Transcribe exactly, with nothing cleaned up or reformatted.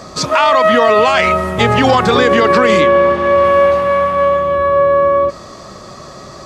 out of your life if you want to live your dream.